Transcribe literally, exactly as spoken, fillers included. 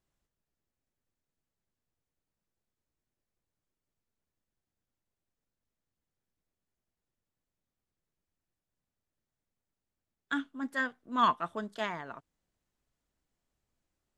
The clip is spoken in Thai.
อ่ะมันจะเหมาะกับคนแก่เหรอ